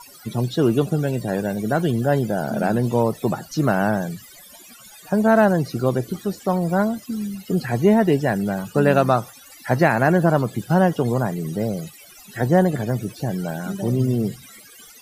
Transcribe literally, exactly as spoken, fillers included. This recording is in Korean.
정치적 의견 표명의 자유라는 게 나도 인간이다라는 음. 것도 맞지만 판사라는 직업의 특수성상 음. 좀 자제해야 되지 않나. 그걸 음. 내가 막 자제 안 하는 사람을 비판할 정도는 아닌데 자제하는 게 가장 좋지 않나. 네. 본인이